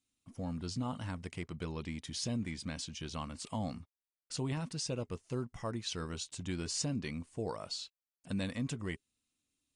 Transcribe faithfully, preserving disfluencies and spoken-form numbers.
Form does not have the capability to send these messages on its own, so we have to set up a third-party service to do the sending for us, and then integrate